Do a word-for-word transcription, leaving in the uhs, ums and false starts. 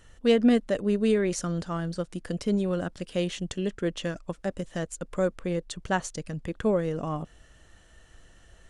We admit that we weary sometimes of the continual application to literature of epithets appropriate to plastic and pictorial art.